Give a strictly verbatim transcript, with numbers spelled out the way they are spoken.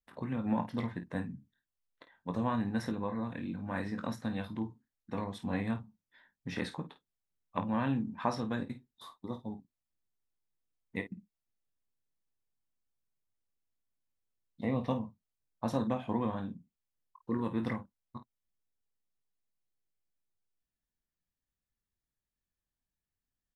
كل مجموعة بتضرب في التانية. وطبعا الناس اللي بره اللي هم عايزين أصلا ياخدوا الدولة العثمانية مش هيسكتوا. أبو معلم حصل بقى إيه؟ تضخم. إيه؟ أيوه طبعا. حصل بقى حروب يا معلم، كله بقى بيضرب.